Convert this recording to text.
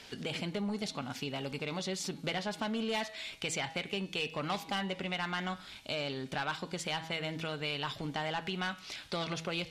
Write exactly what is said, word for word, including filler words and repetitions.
de gente muy desconocida. Lo que queremos es ver a esas familias, que se acerquen, que conozcan de primera mano el trabajo que se hace dentro de la Junta de la Pima, todos los proyectos